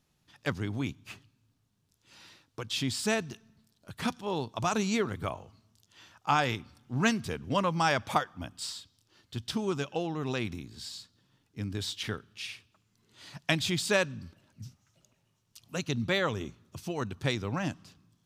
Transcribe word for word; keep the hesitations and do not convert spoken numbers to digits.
every week. But she said a couple, about a year ago, I rented one of my apartments to two of the older ladies in this church. And she said they can barely afford to pay the rent.